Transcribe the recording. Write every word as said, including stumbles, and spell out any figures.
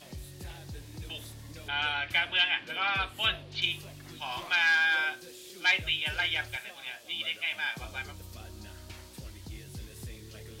บุกการเมืองอ่ะแล้วก็ปล้นชิงของมาไล่ตีกันไล่ยำกันในพวกเนี้ยนี่ได้ง่ายมากบางวัน